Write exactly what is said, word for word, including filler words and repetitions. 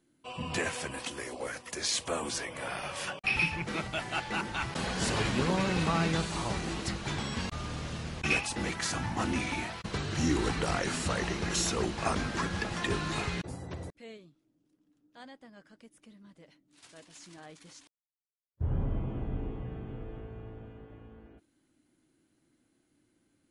Definitely worth disposing of. So you're my opponent. Let's make some money. You and I fighting is so unproductive. Pain. あなたが駆けつけるまで私が相手して。